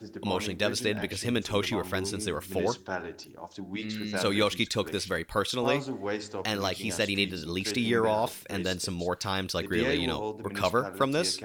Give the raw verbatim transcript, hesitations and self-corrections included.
emotionally devastated because him and Toshi were friends since they were four. Mm. So Yoshiki took this very personally, and like he said he needed at least a year off and then some more time to like really, you know, recover from this.